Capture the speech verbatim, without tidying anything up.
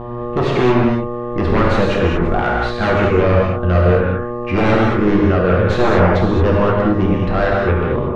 History is one such group of facts, algebra another, geometry another, and so on, so we have run through the entire curriculum.